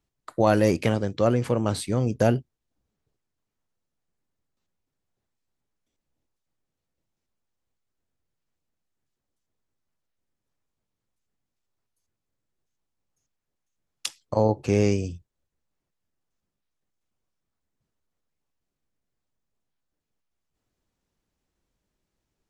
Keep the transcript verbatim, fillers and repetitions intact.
cuál es, y que nos den toda la información y tal. Ok,